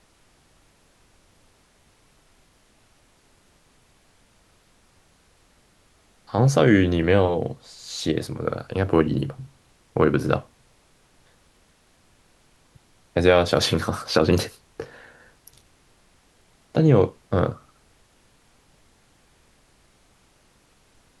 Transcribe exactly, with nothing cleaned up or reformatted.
好像鲨鱼你没有血什么的，应该不会理你吧？我也不知道，还是要小心啊，小心点。但你有，嗯，